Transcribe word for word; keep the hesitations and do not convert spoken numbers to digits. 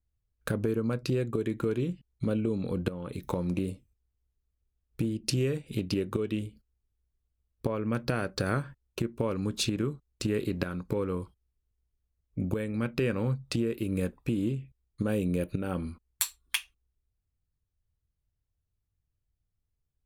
Kabedo ma tye godi godi ma lum odongo i komgi. Pii tye i dye godi. Pol matar tar ki pol mucidu tye i dan polo. Gweng matino tye i nget pii ma i nget nam.